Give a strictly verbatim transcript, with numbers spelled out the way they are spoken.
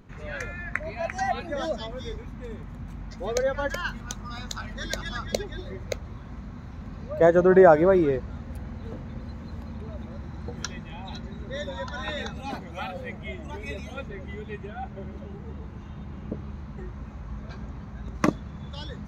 बहुत बढ़िया पट। क्या चतुर्थी आ गई भाई ये।